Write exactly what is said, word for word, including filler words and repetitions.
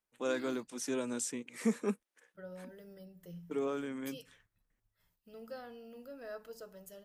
Por algo le pusieron así. Probablemente. Probablemente. Que nunca, nunca me había puesto a pensar